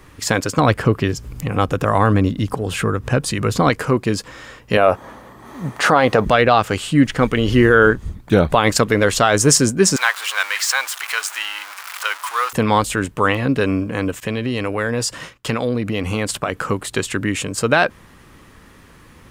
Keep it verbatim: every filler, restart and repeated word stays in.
sense. It's not like Coke is, you know, not that there are many equals short of Pepsi, but it's not like Coke is, you know, trying to bite off a huge company here, yeah. buying something their size. This is this is an acquisition that makes sense because the the growth in Monster's brand and, and affinity and awareness can only be enhanced by Coke's distribution. So that